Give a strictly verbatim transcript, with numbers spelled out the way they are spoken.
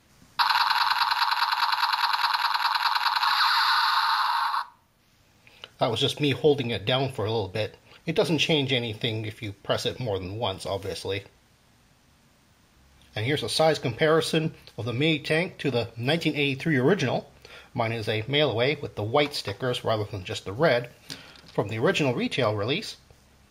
That was just me holding it down for a little bit. It doesn't change anything if you press it more than once, obviously. And here's a size comparison of the mini tank to the nineteen eighty-three original. Mine is a mail-away with the white stickers rather than just the red from the original retail release.